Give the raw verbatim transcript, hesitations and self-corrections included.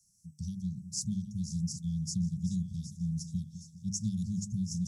have a small presence on some of the video platforms, but it's not a huge presence